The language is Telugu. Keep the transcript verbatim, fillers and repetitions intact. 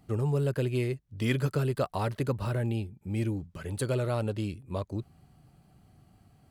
రుణం వల్ల కలిగే దీర్ఘకాలిక ఆర్థిక భారాన్ని మీరు భరించగలరా అన్నది మాకు